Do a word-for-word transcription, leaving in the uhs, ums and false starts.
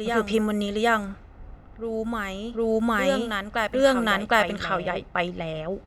ยังพิมพ์วันนี้หรือยังรู้ไหมรู้ไหมเรื่องนั้นกลายเป็นเรื่องนั้นกลายเป็นข่าวใหญ่ไปแล้ว